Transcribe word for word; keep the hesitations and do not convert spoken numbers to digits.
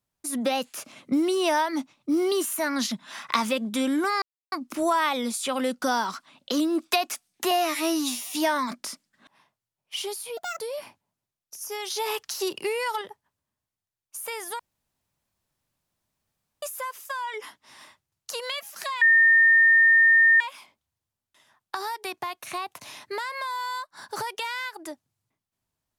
bête, mi-homme, mi-singe, avec de longs poils sur le corps et une tête terrifiante. Je suis perdue. Ce jet qui hurle, ses ongles et sa folle qui m'effraie. Oh, des pâquerettes! Maman, regarde!